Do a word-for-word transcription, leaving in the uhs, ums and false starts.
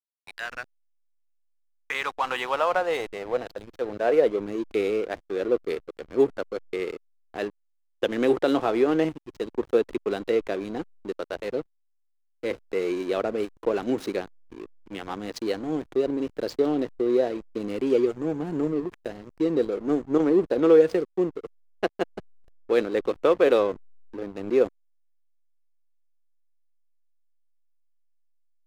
guitarra. Pero cuando llegó la hora de, de bueno, salir en secundaria, yo me dediqué a estudiar lo que, lo que me gusta, pues que al, también me gustan los aviones, hice el curso de tripulante de cabina de pasajeros, este, y ahora me dedico a la música. Y mi mamá me decía, no, estudia administración, estudia ingeniería. Y yo, no, mamá, no me gusta, entiéndelo, no, no me gusta, no lo voy a hacer, punto. Bueno, le costó, pero lo entendió.